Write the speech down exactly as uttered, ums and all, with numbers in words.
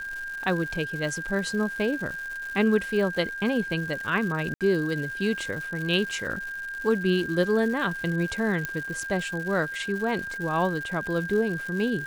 I would take it as a personal favor, and would feel that anything that I might do in the future for nature would be little enough in return for the special work she went to all the trouble of doing for me.